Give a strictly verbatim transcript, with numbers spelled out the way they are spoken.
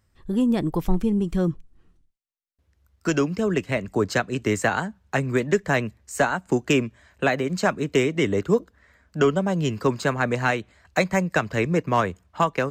Ghi nhận của phóng viên Minh Thơm. Cứ đúng theo lịch hẹn của trạm y tế xã, anh Nguyễn Đức Thành, xã Phú Kim lại đến trạm y tế để lấy thuốc. Đầu năm hai nghìn không trăm hai mươi hai, anh Thanh cảm thấy mệt mỏi, ho kéo